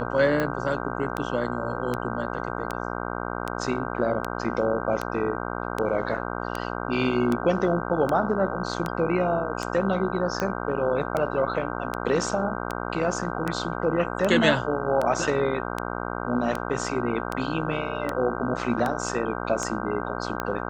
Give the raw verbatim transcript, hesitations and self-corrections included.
puedes empezar a cumplir tu sueño o tu meta que tengas. Sí, claro, sí, todo parte por acá. Y cuénteme un poco más de la consultoría externa que quiere hacer, pero ¿es para trabajar en una empresa que hacen consultoría externa o hacer una especie de pyme o como freelancer casi de consultor